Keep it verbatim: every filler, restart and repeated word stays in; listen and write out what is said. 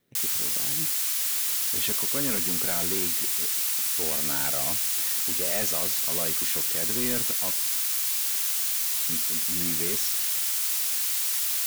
kipróbálni. És akkor kanyarodjunk rá a légtornára. Ugye ez az, a laikusok kedvéért, a művész